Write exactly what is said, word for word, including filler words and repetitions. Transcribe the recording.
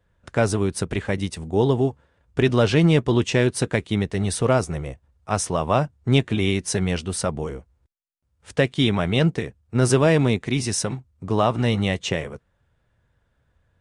отказываются приходить в голову, предложения получаются какими-то несуразными, а слова не клеятся между собою. В такие моменты, называемые кризисом, главное не отчаиваться.